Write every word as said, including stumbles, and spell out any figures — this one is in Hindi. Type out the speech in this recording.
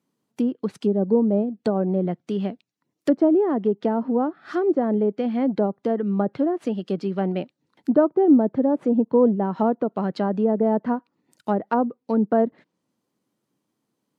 उसकी रगों में दौड़ने लगती है। तो चलिए आगे क्या हुआ हम जान लेते हैं डॉक्टर मथुरा सिंह के जीवन में। डॉक्टर मथुरा सिंह को लाहौर तो पहुंचा दिया गया था और अब उन पर